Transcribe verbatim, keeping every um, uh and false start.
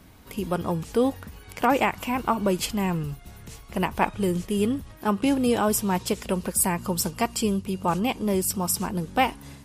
thì bọn ông túc khói ạ khát ở bảy nămขณะปะเพลิงตีนอำพิวนิวเอาสมาชิกกรมปรึกษาคมสังกัดเชียงปีบอนแนะในสมอสมาหนึ่งแปะ